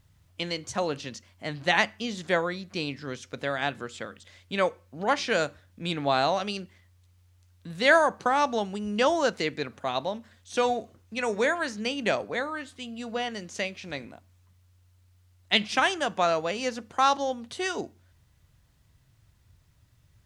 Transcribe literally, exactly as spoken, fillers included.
in intelligence, and that is very dangerous with their adversaries. You know, Russia, meanwhile, I mean, they're a problem. We know that they've been a problem. So, you know, where is NATO? Where is the U N in sanctioning them? And China, by the way, is a problem too.